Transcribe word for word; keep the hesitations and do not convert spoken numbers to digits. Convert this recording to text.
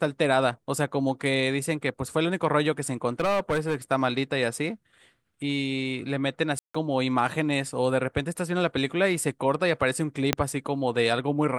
está alterada. O sea, como que dicen que pues fue el único rollo que se encontró, por eso es que está maldita y así. Y le meten así como imágenes o de repente estás viendo la película y se corta y aparece un clip así como de algo muy